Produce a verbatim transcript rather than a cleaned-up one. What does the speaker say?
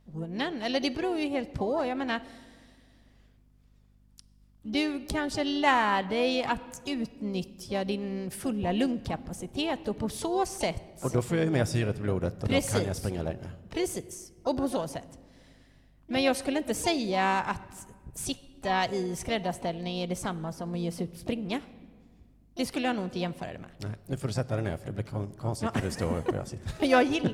Hunden, eller det beror ju helt på. Jag menar, du kanske lär dig att utnyttja din fulla lungkapacitet och på så sätt... Och då får jag ju mer syre till blodet och Precis. Då kan jag springa längre. Precis, och på så sätt. Men jag skulle inte säga att sitta i skräddarställning är detsamma som att ge sig ut och springa. Det skulle jag nog inte jämföra det med. Nej, nu får du sätta dig ner för det blir konstigt när du står upp och jag sitter. Jag gillar